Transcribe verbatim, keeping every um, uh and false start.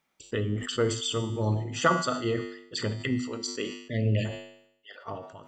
being exposed to someone who shouts at you is going to influence the anger in our pod.